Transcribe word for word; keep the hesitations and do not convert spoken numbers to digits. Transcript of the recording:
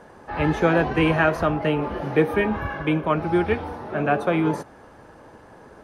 ensure that they have something different being contributed, and that's why you'll